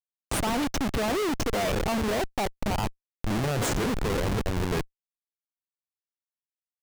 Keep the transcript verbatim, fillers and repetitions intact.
Why did you join me today on your podcast? Yes,